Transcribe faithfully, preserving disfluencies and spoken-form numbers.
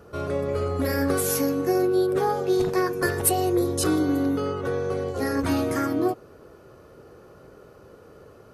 まっすぐに伸びたあぜ道に誰かの